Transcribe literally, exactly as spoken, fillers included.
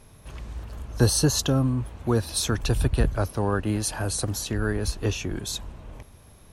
The system with certificate authorities has some serious issues.